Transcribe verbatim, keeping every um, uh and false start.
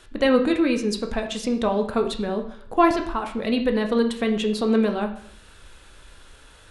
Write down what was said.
But there were good reasons for purchasing Dol Coat Mill, quite apart from any benevolent vengeance on the miller.